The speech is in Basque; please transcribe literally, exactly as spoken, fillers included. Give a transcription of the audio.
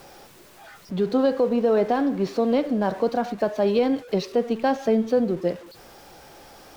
YouTubeko bideoetan gizonek narkotrafikatzaileen estetika zaintzen dute.